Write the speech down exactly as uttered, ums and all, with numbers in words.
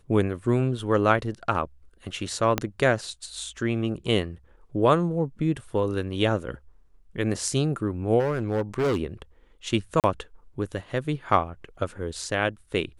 When the rooms were lighted up, and she saw the guests streaming in, one more beautiful than the other, and the scene grew more and more brilliant, she thought with a heavy heart of her sad fate.